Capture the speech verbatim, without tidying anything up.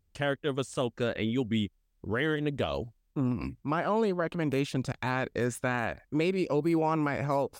character of Ahsoka, and you'll be raring to go. Mm. My only recommendation to add is that maybe Obi-Wan might help